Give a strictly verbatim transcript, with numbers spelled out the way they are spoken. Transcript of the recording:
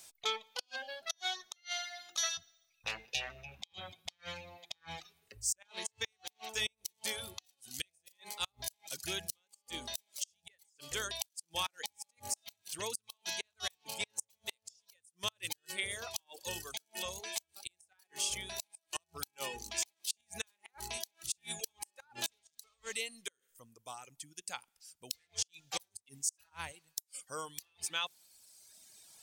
Sally's favorite thing to do is mixing up a good mud stew. She gets some dirt, some water, and sticks, throws them all together and begins to mix. She gets mud in her hair, all over her clothes, inside her shoes, up her nose. She's not happy, she won't stop till she's covered in dirt from the bottom to the top. But when she goes inside, her mom's mouth